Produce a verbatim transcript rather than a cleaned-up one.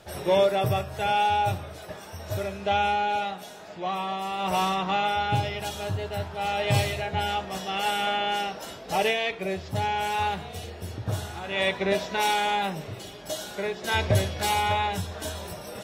गौरभक्ता वृंदा स्वाहा नमस्तत्वाय नमः। हरे कृष्णा हरे कृष्णा कृष्णा कृष्णा